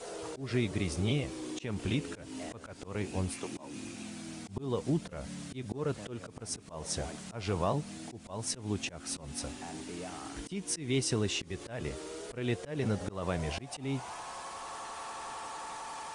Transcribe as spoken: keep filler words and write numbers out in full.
уже и грязнее, чем плитка, по которой он ступал. Было утро, и город только просыпался, оживал, купался в лучах солнца. Птицы весело щебетали, пролетали над головами жителей,